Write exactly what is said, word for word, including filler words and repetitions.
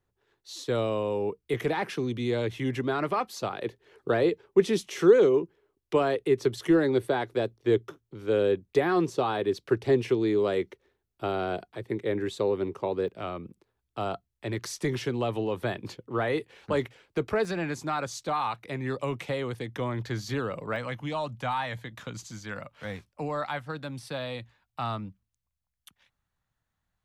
So it could actually be a huge amount of upside, right? Which is true, but it's obscuring the fact that the the downside is potentially like, uh, I think Andrew Sullivan called it um, uh, an extinction level event, right? Like the president is not a stock and you're okay with it going to zero, right? Like we all die if it goes to zero. Right. Or I've heard them say, um,